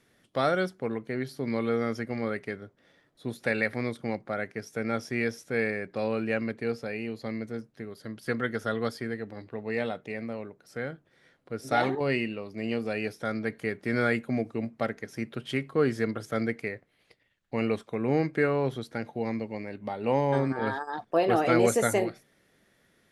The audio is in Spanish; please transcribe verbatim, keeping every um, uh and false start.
padres, por lo que he visto, no les dan así como de que sus teléfonos como para que estén así, este, todo el día metidos ahí. Usualmente, digo, siempre, siempre que salgo así de que, por ejemplo, voy a la tienda o lo que sea, pues ¿Ya? salgo y los niños de ahí están de que tienen ahí como que un parquecito chico y siempre están de que o en los columpios o están jugando con el balón o, es- Ah, o bueno, están, en o ese están, o sen- es-